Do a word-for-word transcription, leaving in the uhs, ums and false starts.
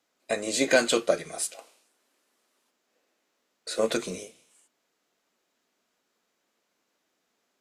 にじかんちょっとありますと。その時に、